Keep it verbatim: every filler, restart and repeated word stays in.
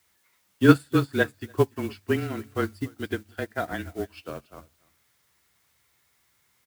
Justus lässt die Kupplung springen und vollzieht mit dem Trecker einen Hochstarter.